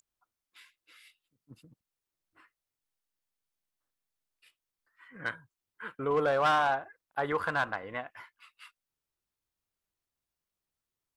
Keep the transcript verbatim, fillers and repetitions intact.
รู้เลยว่าอายุขนาดไหนเนี่ย